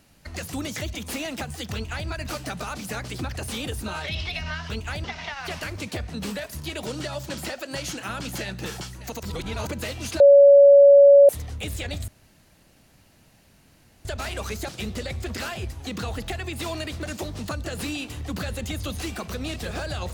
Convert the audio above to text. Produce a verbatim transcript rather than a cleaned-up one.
Dass du nicht richtig zählen kannst, ich bring einmal den Konter. Barbie sagt, ich mach das jedes Mal. Richtiger Mann. Bring ein... Ja, danke, Captain. Du rappst jede Runde auf nem Seven Nation Army Sample. Ich bin selten schla... Ist ja nichts... dabei, doch ich hab Intellekt für drei. Hier brauch ich keine Vision, nicht mit den Funken Fantasie. Du präsentierst uns die komprimierte Hölle auf